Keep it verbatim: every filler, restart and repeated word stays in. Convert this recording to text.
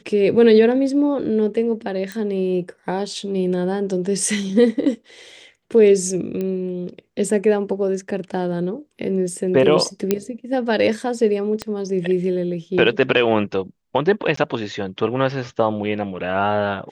Que, bueno, yo ahora mismo no tengo pareja ni crush ni nada, entonces pues mm, esa queda un poco descartada, ¿no? En el sentido, Pero, si tuviese quizá pareja sería mucho más difícil pero elegir. te pregunto, ponte en esta posición. ¿Tú alguna vez has estado muy enamorada